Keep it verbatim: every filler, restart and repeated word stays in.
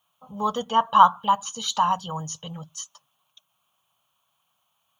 wurde der Parkplatz des Stadions benutzt.